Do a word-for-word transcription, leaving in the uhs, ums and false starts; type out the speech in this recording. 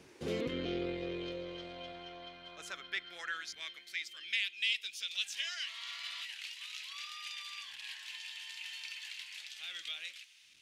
Let's have a big Borders welcome, please, from Matt Nathanson. Let's hear it. Hi, everybody.